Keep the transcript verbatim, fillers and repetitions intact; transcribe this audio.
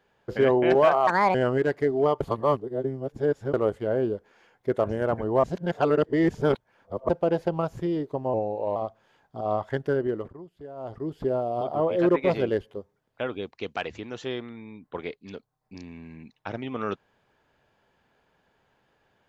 Decía, guau, mira, mira qué guapo son, ¿no? Gary Mercedes, se lo decía ella, que también era muy guapa. Déjalo revisar. Aparte parece más así como a, a gente de Bielorrusia, Rusia, a, a Europas del Este. Claro, que, que pareciéndose, porque no, mm, ahora mismo no lo